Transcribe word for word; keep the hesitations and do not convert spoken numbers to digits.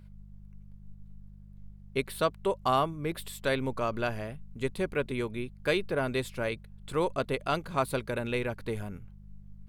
ਇੱਕ ਸਭ ਤੋਂ ਆਮ ਮਿਕਸਡ ਸਟਾਈਲ ਮੁਕਾਬਲਾ ਹੈ ਜਿੱਥੇ ਪ੍ਰਤੀਯੋਗੀ ਕਈ ਤਰ੍ਹਾਂ ਦੇ ਸਟ੍ਰਾਈਕ, ਥ੍ਰੋ ਅਤੇ ਅੰਕ ਹਾਸਲ ਕਰਨ ਲਈ ਰੱਖਦੇ ਹਨ।